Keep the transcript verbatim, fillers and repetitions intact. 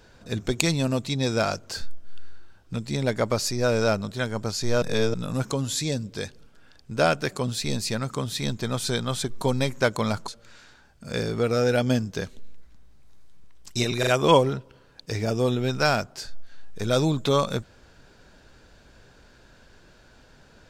El pequeño no tiene edad, no tiene la capacidad de edad, no tiene la capacidad, eh, no, no es consciente. Dat es conciencia, no es consciente, no se, no se conecta con las cosas eh, verdaderamente. Y el Gadol es Gadol Bedat. El adulto,